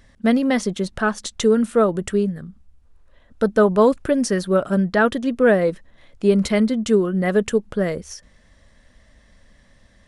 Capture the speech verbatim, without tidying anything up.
Many messages passed to and fro between them. But though both princes were undoubtedly brave, the intended duel never took place.